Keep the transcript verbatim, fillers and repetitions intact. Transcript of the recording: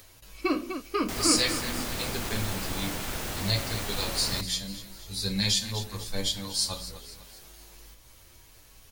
The second, independent league, enacted without sanction, was the National Professional Soccer League.